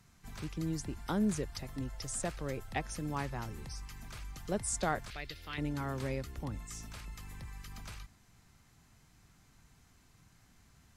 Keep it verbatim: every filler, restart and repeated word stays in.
We can use the unzip technique to separate x and y values. Let's start by defining our array of points.